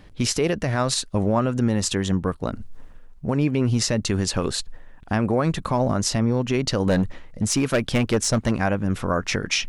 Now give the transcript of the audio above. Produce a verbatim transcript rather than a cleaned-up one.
He stayed at the house of one of the ministers in Brooklyn. One evening he said to his host, "I am going to call on Samuel J. Tilden and see if I can't get something out of him for our church."